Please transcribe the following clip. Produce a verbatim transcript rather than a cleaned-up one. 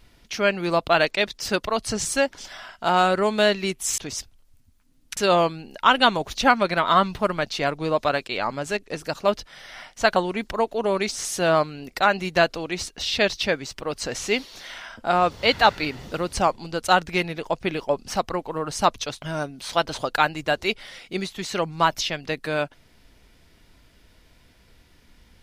ჩვენ ვილაპარაკებთ პროცესზე, რომელიც არ გამოგვრჩა, მაგრამ ამ ფორმატში არ გვილაპარაკია ამაზე, ეს გახლავთ საკალური პროკურორის კანდიდატურის შერჩევის პროცესი. ეტაპი, როცა უნდა წარდგენილი ყოფილიყო საპროკურორო საბჭოს სხვადასხვა კანდიდატი, იმისთვის რომ მათ შემდეგ